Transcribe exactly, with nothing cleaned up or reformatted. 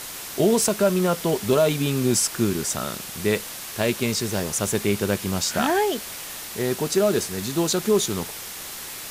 大阪港ドライビングスクールさんで体験取材をさせていただきました。はい、えー、こちらはですね、自動車教習の